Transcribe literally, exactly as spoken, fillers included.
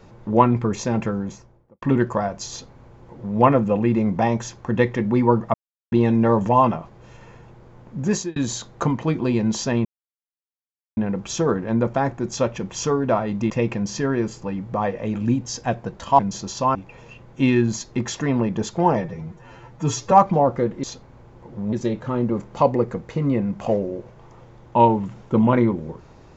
one percenters, the plutocrats, one of the leading banks predicted we were about to be in nirvana. This is completely insane and absurd, and the fact that such absurd ideas are taken seriously by elites at the top in society is extremely disquieting. The stock market is, is a kind of public opinion poll of the money lord.